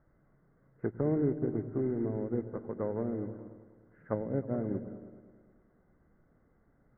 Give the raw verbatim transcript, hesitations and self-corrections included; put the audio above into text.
کسانی که به سوی معارف خداوند شائقند